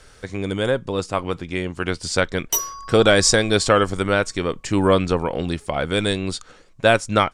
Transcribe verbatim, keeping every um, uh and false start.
In a minute, but let's talk about the game for just a second. Kodai Senga started for the Mets, gave up two runs over only five innings. That's not